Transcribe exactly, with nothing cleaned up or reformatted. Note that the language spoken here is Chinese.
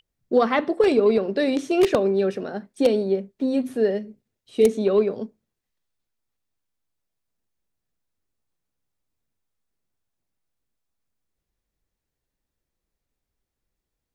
我还不会游泳，对于新手你有什么建议？第一次学习游泳。